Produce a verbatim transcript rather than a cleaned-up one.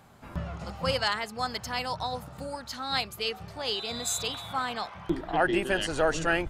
La Cueva has won the title all four times they've played in the state final. Our defense is our strength.